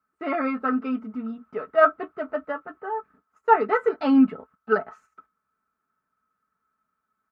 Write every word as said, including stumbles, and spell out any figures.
Fairies, I'm going to do you. So, there's an angel. Bless.